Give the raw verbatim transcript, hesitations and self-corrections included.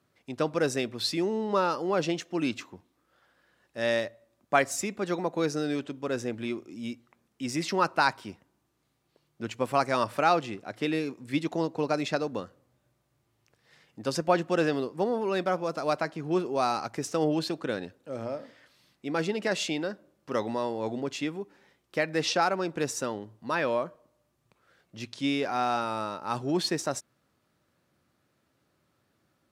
Então, por exemplo, se uma, um agente político é, participa de alguma coisa no YouTube, por exemplo, e, e existe um ataque, do tipo, falar que é uma fraude, aquele vídeo colocado em Shadowban. Então, você pode, por exemplo, vamos lembrar o ataque russo, a questão Rússia e Ucrânia. Uhum. Imagine que a China, por alguma, algum motivo, quer deixar uma impressão maior de que a, a Rússia está